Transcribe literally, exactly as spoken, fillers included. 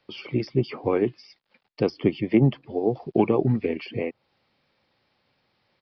ausschließlich Holz, das durch Windbruch oder Umweltschäden